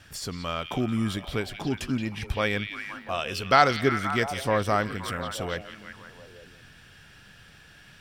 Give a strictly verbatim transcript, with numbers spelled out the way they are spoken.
some uh, cool music, play, some cool tunage playing. Uh, is about as good as it gets as far as I'm concerned. So I